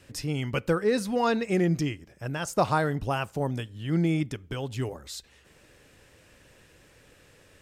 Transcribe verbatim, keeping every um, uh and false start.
team, but there is one in Indeed, and that's the hiring platform that you need to build yours.